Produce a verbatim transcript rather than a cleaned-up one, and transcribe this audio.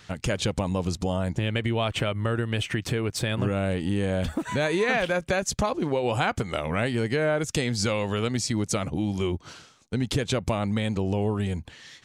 Uh, catch up on Love Is Blind. Yeah, maybe watch uh, Murder Mystery two with Sandler. Right, yeah. that, yeah, that that's probably what will happen, though, right? You're like, yeah, this game's over. Let me see what's on Hulu. Let me catch up on Mandalorian.